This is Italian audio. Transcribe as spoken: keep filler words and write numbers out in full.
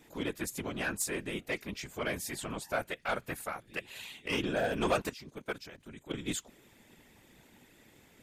cui le testimonianze dei tecnici forensi sono state artefatte e il novantacinque per cento di quelli discussi